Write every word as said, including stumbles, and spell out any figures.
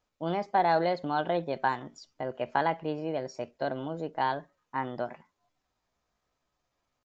Unes paraules molt rellevants pel que fa a la crisi del sector musical a Andorra.